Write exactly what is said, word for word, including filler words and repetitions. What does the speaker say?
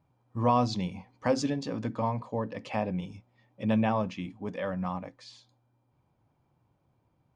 Rosny, president of the Goncourt Academy, an analogy with aeronautics.